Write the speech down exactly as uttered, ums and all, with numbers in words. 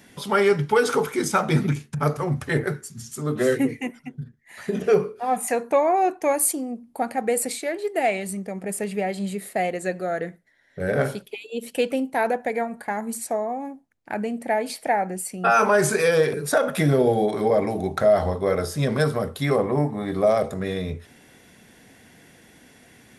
Mas depois que eu fiquei sabendo que tá tão perto desse lugar. Entendeu? Nossa, eu tô, tô assim, com a cabeça cheia de ideias, então, para essas viagens de férias agora. É. Fiquei, fiquei tentada a pegar um carro e só adentrar a estrada, assim. Ah, mas é, sabe que eu, eu alugo o carro agora assim? É mesmo aqui eu alugo e lá também.